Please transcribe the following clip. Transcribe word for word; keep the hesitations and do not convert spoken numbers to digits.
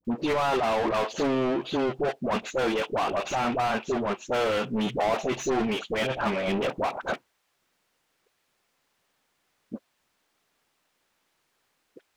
ที่ว่าเราเราสู้สู้พวกมอนสเตอร์เยอะกว่าเราสร้างบ้านสู้มอนสเตอร์มีบอสให้สู้มีเควสให้ทำอะไรเยอะกว่าครับ